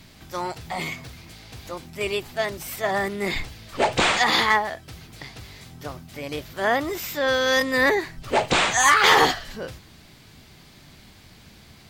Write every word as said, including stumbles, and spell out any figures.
Ton... Euh, ton téléphone sonne. Ah, ton téléphone sonne. Ah.